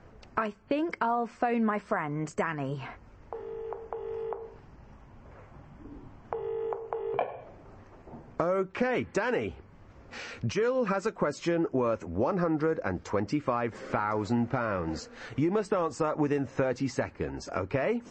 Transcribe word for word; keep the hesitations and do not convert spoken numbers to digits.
I think I'll phone my friend, Danny. Okay, Danny. Jill has a question worth one hundred twenty-five thousand pounds. You must answer within thirty seconds, okay?